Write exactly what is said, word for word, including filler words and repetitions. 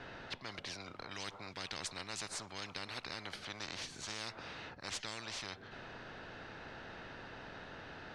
nicht mehr mit diesen Leuten weiter auseinandersetzen wollen, dann hat er eine, finde ich, sehr erstaunliche